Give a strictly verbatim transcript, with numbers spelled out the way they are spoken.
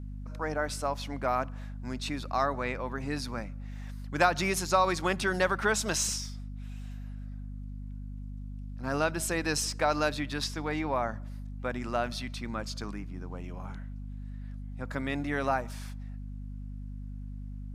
separate ourselves from God when we choose our way over his way. Without Jesus, it's always winter, never Christmas. And I love to say this, God loves you just the way you are, but he loves you too much to leave you the way you are. He'll come into your life